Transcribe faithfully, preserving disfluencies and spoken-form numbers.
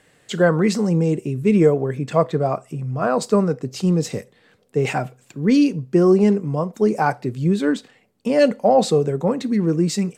Instagram recently made a video where he talked about a milestone that the team has hit. They have three billion monthly active users, and also they're going to be releasing